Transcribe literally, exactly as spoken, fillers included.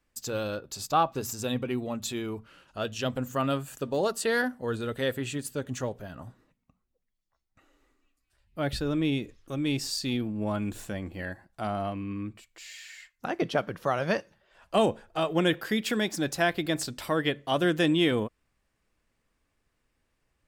to to stop this. Does anybody want to uh, jump in front of the bullets here, or is it okay if he shoots the control panel? Well, actually, let me let me see one thing here. Um, I could jump in front of it. Oh, uh, when a creature makes an attack against a target other than you,